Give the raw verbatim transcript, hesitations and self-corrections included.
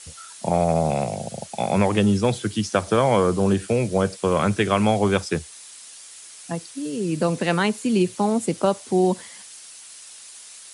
en, en organisant ce Kickstarter euh, dont les fonds vont être euh, intégralement reversés. OK. Donc, vraiment, ici, les fonds, c'est pas pour